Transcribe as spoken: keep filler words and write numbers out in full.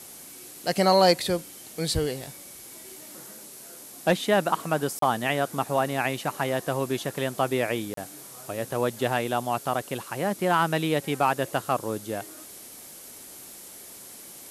لكن الله يكتب ونسويها. الشاب أحمد الصانع يطمح أن يعيش حياته بشكل طبيعي ويتوجه إلى معترك الحياة العملية بعد التخرج.